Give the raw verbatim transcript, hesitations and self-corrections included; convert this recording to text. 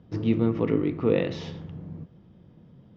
given for the request.